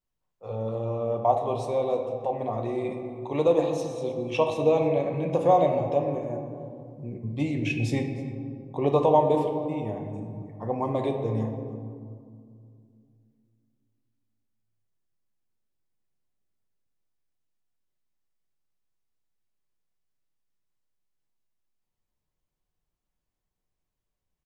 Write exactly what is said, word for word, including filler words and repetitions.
آه، ابعت له رسالة تطمن عليه، كل ده بيحسس الشخص ده ان ان انت فعلا مهتم بيه، مش نسيت. كل ده طبعا بيفرق فيه، يعني حاجة مهمة جدا يعني.